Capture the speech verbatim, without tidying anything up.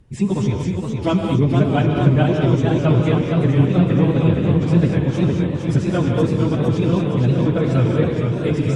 y cinco por ciento. Trump y Joe Biden presentados a los estados que denuncian que el nuevo sesenta y tres por ciento, sesenta auditores y cuatro por ciento en la lista de